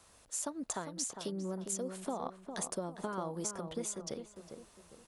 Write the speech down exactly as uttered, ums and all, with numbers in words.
Sometimes the king went so far as to avow his complicity.